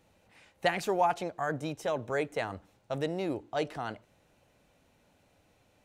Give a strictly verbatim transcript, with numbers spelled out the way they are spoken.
Thanks for watching our detailed breakdown of the new Icon